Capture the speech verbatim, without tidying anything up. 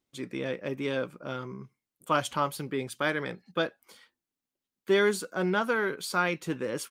the idea of um, Flash Thompson being Spider-Man. But there's another side to this,